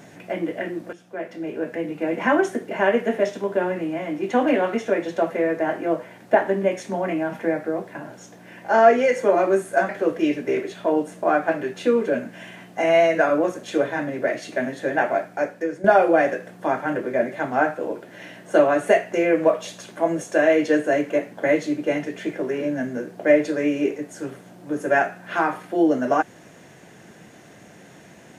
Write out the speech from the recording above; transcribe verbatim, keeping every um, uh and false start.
And and it was great to meet you at Bendigo. How was the how did the festival go in the end? You told me a lovely story just off air about your about the next morning after our broadcast. Uh, yes, well, I was at the theatre there, which holds five hundred children, and I wasn't sure how many were actually going to turn up. I, I, there was no way that the five hundred were going to come, I thought. So I sat there and watched from the stage as they get, gradually began to trickle in, and the, gradually it sort of was about half full, and the light